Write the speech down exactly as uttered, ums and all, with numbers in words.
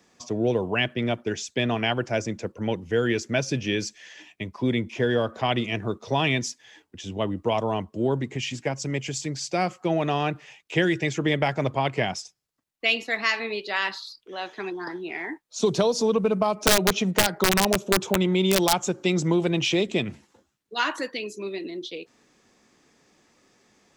the world are ramping up their spend on advertising to promote various messages, including Carrie Arcadi and her clients, which is why we brought her on board, because she's got some interesting stuff going on. Carrie, thanks for being back on the podcast. Thanks for having me, Josh. Love coming on here. So tell us a little bit about uh, what you've got going on with four twenty Media. Lots of things moving and shaking. Lots of things moving and shaking.